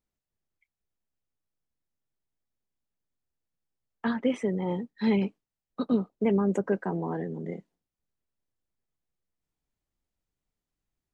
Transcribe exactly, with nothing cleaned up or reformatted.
あ、ですね。はい。で、満足感もあるので。